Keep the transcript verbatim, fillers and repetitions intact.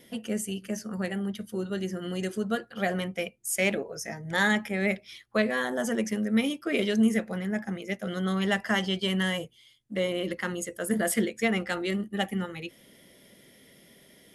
y que sí, que son- juegan mucho fútbol y son muy de fútbol, realmente cero, o sea, nada que ver. Juega la selección de México y ellos ni se ponen la camiseta, uno no ve la calle llena de, de camisetas de la selección, en cambio en Latinoamérica